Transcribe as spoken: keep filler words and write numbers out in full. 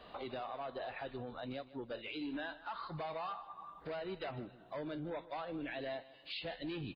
إذا أراد أحدهم أن يطلب العلم أخبر والده أو من هو قائم على شأنه